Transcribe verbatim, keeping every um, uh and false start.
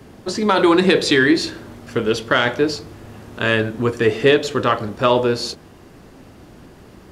I was thinking about doing a hip series for this practice, and with the hips we're talking the pelvis.